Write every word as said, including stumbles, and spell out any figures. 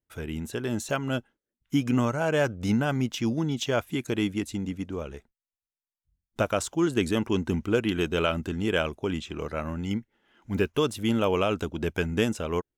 Suferințele înseamnă ignorarea dinamicii unice a fiecărei vieți individuale. Dacă asculți, de exemplu, întâmplările de la întâlnirea alcoolicilor anonimi, unde toți vin la oaltă cu dependența lor